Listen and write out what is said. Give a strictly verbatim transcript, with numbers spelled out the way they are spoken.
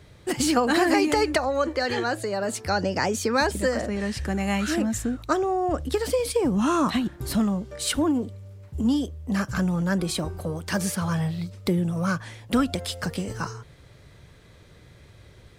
話を伺いたいと思っておりますよろしくお願いします。こちらこそよろしくお願いします、はい、あの池田先生は、はい、その書になあの何でしょうこう携わられるというのはどういったきっかけが